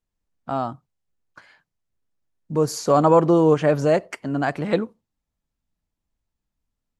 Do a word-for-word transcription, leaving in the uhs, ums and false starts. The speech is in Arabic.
اه بص، انا برضو شايف زيك ان انا اكل حلو.